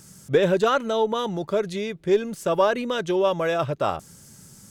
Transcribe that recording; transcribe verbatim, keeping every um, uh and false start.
બે હજાર નવમાં મુખર્જી ફિલ્મ સવારીમાં જોવા મળ્યા હતા.